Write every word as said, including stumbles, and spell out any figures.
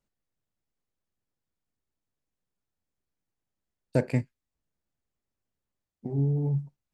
sea que, uh,